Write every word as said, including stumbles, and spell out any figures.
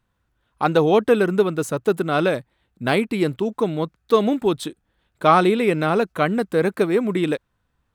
அந்த ஹோட்டல்ல இருந்து வந்த சத்தத்துனால நைட்டு என் தூக்கம் மொத்தமும் போச்சு, காலையில என்னால கண்ண திறக்கவே முடியல.